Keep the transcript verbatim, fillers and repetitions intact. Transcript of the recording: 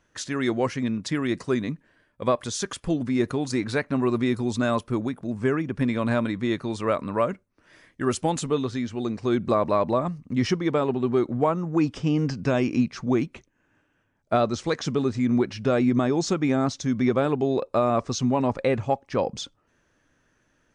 Exterior washing and interior cleaning of up to six pool vehicles. The exact number of the vehicles and hours per week will vary depending on how many vehicles are out on the road. Your responsibilities will include blah, blah, blah. You should be available to work one weekend day each week. Uh, there's flexibility in which day. You may also be asked to be available uh, for some one-off ad hoc jobs.